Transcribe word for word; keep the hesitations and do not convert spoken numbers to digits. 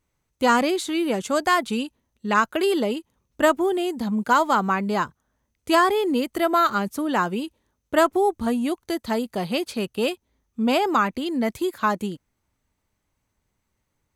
ત્યારે શ્રી યશોદાજી લાકડી લઈ પ્રભુને ધમકાવવા માંડ્યાં, ત્યારે નેત્રમાં આંસુ લાવી પ્રભુ ભયયુક્ત થઈ કહે છે કે, મેં માટી નથી ખાધી.